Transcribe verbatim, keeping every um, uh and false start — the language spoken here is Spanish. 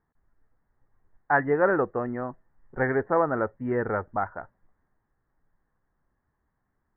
Al llegar el otoño, regresaban a las tierras bajas.